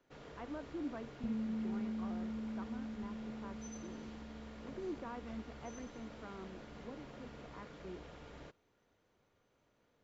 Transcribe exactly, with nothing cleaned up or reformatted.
I'd love to invite you to join our summer masterclass series. We're going to dive into everything from what it takes to actually